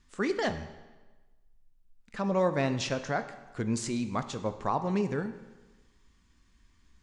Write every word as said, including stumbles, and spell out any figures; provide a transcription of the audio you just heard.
Free them. Commodore Van Schatrack couldn't see much of a problem either.